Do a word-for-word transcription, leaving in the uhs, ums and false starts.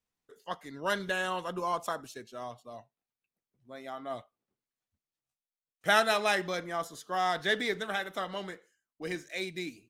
fucking rundowns. I do all type of shit, y'all. So letting y'all know. Pound that like button, y'all. Subscribe. J B has never had a time moment with his A D.